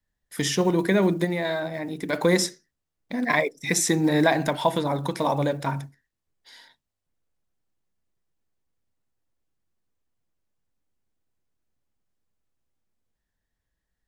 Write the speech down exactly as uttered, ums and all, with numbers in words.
في الشغل وكده، والدنيا يعني تبقى كويسه. يعني عادي تحس ان لا انت محافظ على الكتله العضليه بتاعتك.